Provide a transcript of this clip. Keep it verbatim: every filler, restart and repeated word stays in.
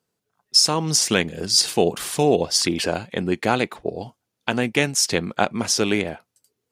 Some slingers fought for Caesar in the Gallic War and against him at Massalia.